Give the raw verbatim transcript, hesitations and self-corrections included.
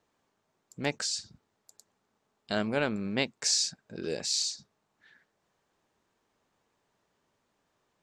mix, and I'm gonna mix this.